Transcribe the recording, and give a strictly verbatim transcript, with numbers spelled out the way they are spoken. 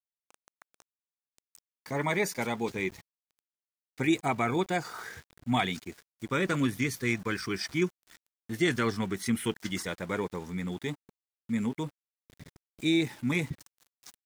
Корма резко работает при оборотах маленьких. И поэтому здесь стоит большой шкив. Здесь должно быть семьсот пятьдесят оборотов в минуту. минуту. И мы